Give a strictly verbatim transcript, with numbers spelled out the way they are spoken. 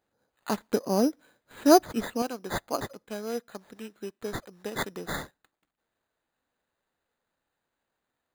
After all, Phelps is one of the sports apparel company's greatest ambassadors.